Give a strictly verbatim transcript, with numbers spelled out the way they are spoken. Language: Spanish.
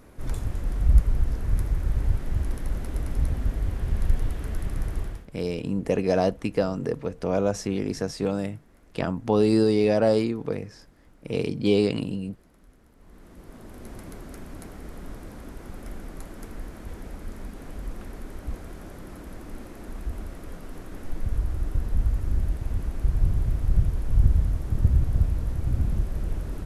eh, intergaláctica, donde pues todas las civilizaciones que han podido llegar ahí, pues eh, lleguen y